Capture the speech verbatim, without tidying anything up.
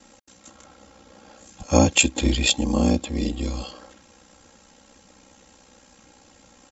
а четыре снимает видео